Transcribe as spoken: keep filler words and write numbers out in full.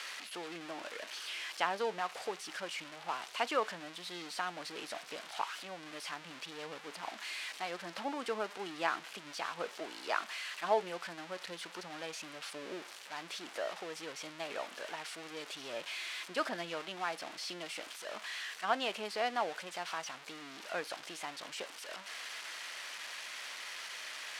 做运动的人。假如说我们要扩及客群的话，它就有可能就是商业模式的一种变化，因为我们的产品 T A 会不同，那有可能通路就会不一样，定价会不一样，然后我们有可能会推出不同类型的服务，软体的或者是有些内容的来服务这些 T A， 你就可能有另外一种新的选择，然后你也可以说，哎，那我可以再发想第二种、第三种选择。